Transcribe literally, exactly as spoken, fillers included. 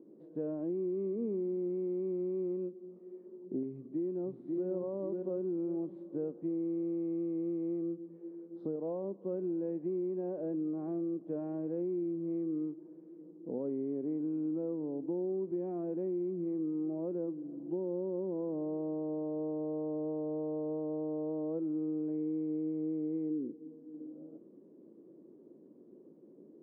نستعين اهدنا الصراط المستقيم صراط الذين أنعمت عليهم غير المغضوب عليهم ولا الضالين.